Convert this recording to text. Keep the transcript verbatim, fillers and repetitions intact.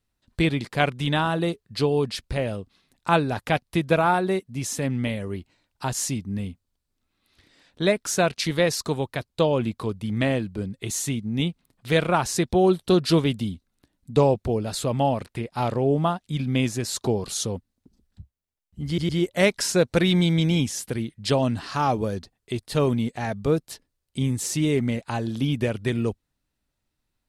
per il cardinale George Pell alla cattedrale di Saint Mary a Sydney. L'ex arcivescovo cattolico di Melbourne e Sydney verrà sepolto giovedì, dopo la sua morte a Roma il mese scorso. Gli ex primi ministri John Howard e Tony Abbott, insieme al leader dell'opposizione